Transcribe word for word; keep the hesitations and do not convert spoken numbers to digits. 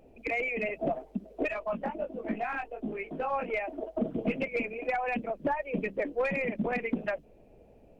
Increíble eso. Pero contando su relato, su historia, gente que vive ahora en Rosario y que se fue después de la